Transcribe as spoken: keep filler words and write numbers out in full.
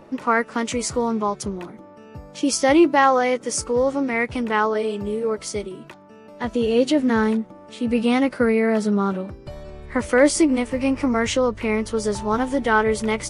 Park Country School in Baltimore. She studied ballet at the School of American Ballet in New York City. At the age of nine, she began a career as a model. Her first significant commercial appearance was as one of the Daughters Next